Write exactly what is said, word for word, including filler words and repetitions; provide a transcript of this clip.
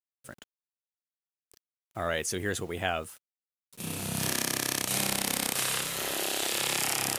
different. All right, so here's what we have.